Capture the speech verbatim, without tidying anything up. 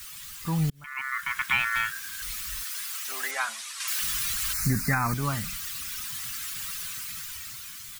พรุ่งนี้รู้หรือยังหยุดยาวด้วย